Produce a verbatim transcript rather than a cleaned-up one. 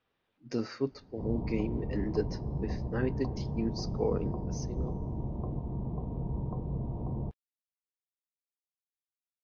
The football game ended with neither team scoring a single.